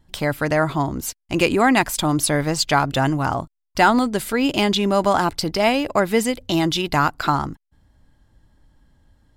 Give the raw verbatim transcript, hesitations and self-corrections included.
care for their homes, and get your next home service job done well. Download the free Angie mobile app today or visit Angie dot com.